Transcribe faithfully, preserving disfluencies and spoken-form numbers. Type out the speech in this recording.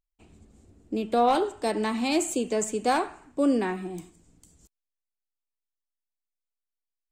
निटॉल करना है, सीधा सीधा बुनना है।